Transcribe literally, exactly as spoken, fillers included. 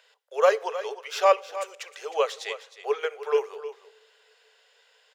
ওরাই বলল বিশাল উঁচু উঁচু ঢেউ আসছে, বললেন প্রৌঢ়।